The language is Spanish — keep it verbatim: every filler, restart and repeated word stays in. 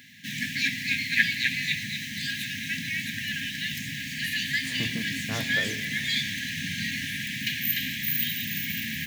Ah, está bien.